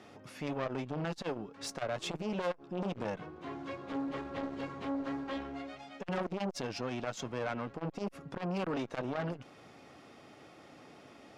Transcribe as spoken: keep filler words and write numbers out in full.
Fiul al lui Dumnezeu, starea civilă, liber. În audiență joi la suveranul pontif, premierul italian